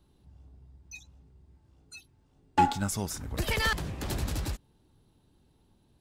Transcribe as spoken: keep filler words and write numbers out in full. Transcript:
できなそうですねこれ。